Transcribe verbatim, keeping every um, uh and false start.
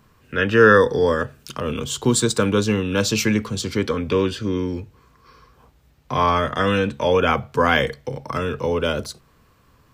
Nigeria or, I don't know, school system doesn't necessarily concentrate on those who are aren't all that bright or aren't all that